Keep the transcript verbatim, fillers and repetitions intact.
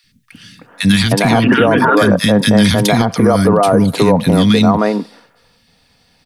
And they have and to, they go, have to go up the road to Rockhampton. I mean,